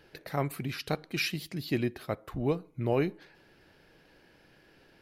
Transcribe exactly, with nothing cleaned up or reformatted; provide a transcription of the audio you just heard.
kam für die stadtgeschichtliche Literatur neu